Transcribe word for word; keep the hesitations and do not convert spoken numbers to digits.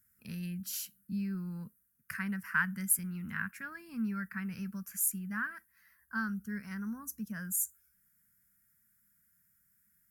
age, you kind of had this in you naturally, and you were kind of able to see that um, through animals, because